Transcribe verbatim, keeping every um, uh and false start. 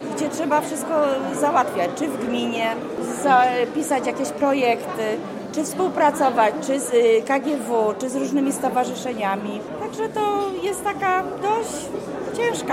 Gdzie trzeba wszystko załatwiać, czy w gminie, zapisać jakieś projekty, czy współpracować, czy z K G W, czy z różnymi stowarzyszeniami. Także to jest taka dość ciężka